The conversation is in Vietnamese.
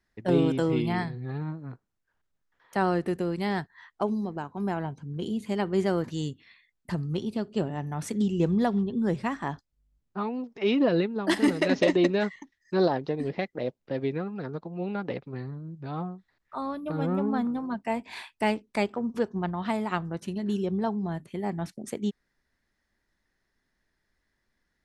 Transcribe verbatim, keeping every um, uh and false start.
Từ thì từ thì nha. á, Trời, từ từ nha. Ông mà bảo con mèo làm thẩm mỹ, thế là bây giờ thì thẩm mỹ theo kiểu là nó sẽ đi liếm lông những người khác hả? không, ý là liếm lông tức là nó sẽ đi, nó nó làm cho người khác đẹp, tại vì nó lúc nào nó cũng muốn nó đẹp mà. Đó. Ờ, nhưng mà nhưng mà Đó. nhưng mà cái cái cái công việc mà nó hay làm đó chính là đi liếm lông mà, thế là nó cũng sẽ đi